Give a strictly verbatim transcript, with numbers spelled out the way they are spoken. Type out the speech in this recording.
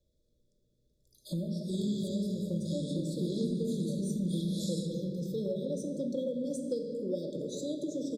Hemos encontrado más de cuatrocientos